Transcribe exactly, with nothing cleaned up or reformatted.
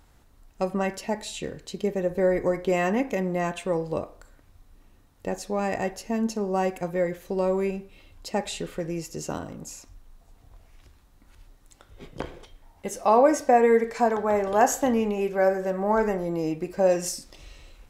of my texture to give it a very organic and natural look. That's why I tend to like a very flowy texture for these designs. It's always better to cut away less than you need rather than more than you need, because